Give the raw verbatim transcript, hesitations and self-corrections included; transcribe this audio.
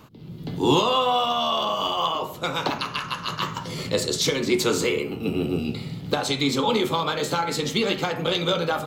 Uff! Es ist schön, Sie zu sehen. Dass Sie diese Uniform eines Tages in Schwierigkeiten bringen würde, davon